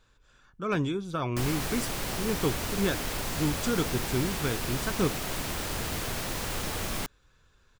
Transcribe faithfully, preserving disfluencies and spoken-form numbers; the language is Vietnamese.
Đó là những dòng như Vix liên tục xuất hiện dù chưa được kiểm chứng về tính xác thực.